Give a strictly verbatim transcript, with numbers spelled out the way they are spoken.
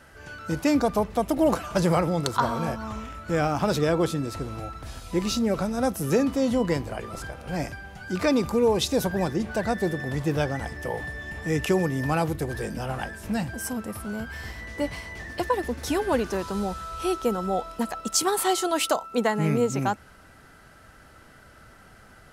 天下取ったところから始まるもんですからね。いや話がややこしいんですけども、歴史には必ず前提条件ってありますからね。いかに苦労してそこまでいったかというところを見ていただかないと、えー、清盛に学ぶということにならないですね。そうですね。でやっぱりこう清盛というともう平家のもうなんか一番最初の人みたいなイメージがあって。うんうん